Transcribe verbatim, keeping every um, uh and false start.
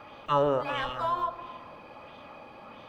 เออแล้วก็